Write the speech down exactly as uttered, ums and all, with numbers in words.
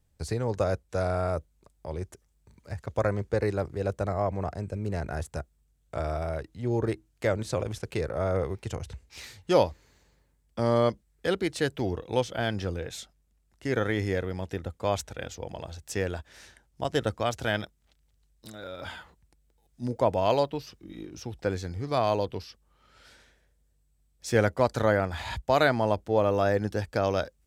sinulta, että olit ehkä paremmin perillä vielä tänä aamuna, entä minä näistä ää, juuri käynnissä olevista kier- ää, kisoista. Joo. L P G A Tour, Los Angeles, Kiira Riihijärvi, Matilda Castrén suomalaiset siellä. Matilda Castrén, äh, mukava aloitus, suhteellisen hyvä aloitus. Siellä katrajan paremmalla puolella ei nyt ehkä ole